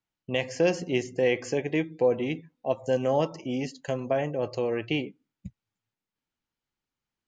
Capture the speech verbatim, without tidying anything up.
Nexus is the executive body of the North East Combined Authority.